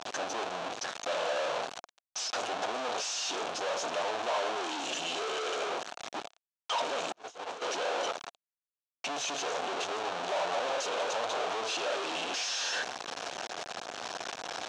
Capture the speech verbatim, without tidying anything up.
反正呃，感觉不那么咸这样子，然后辣味也好像也不是很标的，就是吃起来感觉不会那么辣，然后整个汤头喝起来。